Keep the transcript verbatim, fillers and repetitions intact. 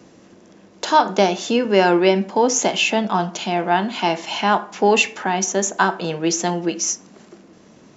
thought that he will reimpose sanctions on Tehran have helped push prices up in recent weeks